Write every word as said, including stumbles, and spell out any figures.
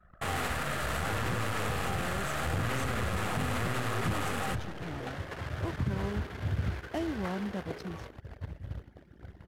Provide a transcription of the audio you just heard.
or call oh one two two.